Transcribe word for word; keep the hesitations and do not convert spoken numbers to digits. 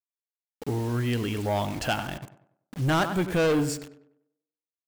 really long time. Not because